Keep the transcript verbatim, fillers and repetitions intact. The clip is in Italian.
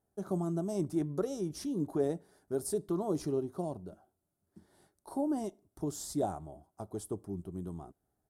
comandamenti. Ebrei cinque, versetto nove ce lo ricorda. Come possiamo, a questo punto mi domando,